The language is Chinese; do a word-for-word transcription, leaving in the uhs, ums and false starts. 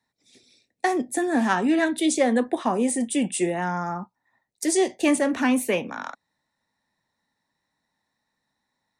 但真的啦，月亮巨蟹人都不好意思拒绝啊，就是天生拍谁嘛。